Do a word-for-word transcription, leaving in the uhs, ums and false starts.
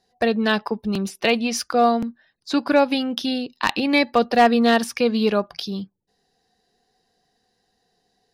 pred nákupným strediskom, cukrovinky a iné potravinárske výrobky.